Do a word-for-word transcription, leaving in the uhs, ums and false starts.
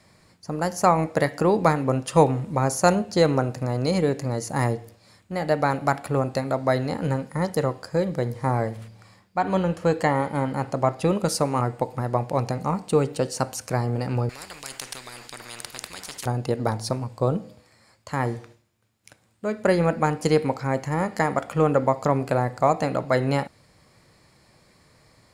สำหรับซองเปรกรูบานบนชมบาสันเจียมันทั้งไงนี้หรือทั้งไงสายเนี่ยได้บานบัดขลุ่นแต่งดอกใบเนี่ยนังอาจจะรกเคยเป็นหายบัดมันนึงเพื่อการอ่านอัตบัดจุนก็สมัยปกหมายบางปอนแต่งอ้อช่วยจด subscribe มาเนี่ยมวยมาดำใบตัวตัวบานปรมันทำไมจะการเตียดบานสมก้นไทยโดยปริมาณบานเจียบหมกหายท้าการบัดขลุ่นดอกบกรมกลาก็แต่งดอกใบเนี่ย